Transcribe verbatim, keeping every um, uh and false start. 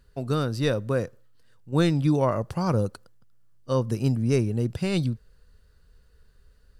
on guns, yeah, but when you are a product of the N B A and they paying you